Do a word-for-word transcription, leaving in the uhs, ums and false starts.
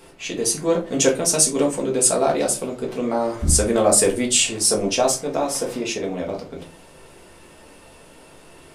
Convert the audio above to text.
Și, desigur, încercăm să asigurăm fondul de salarii astfel încât lumea să vină la servici, să muncească, dar să fie și remunerată pentru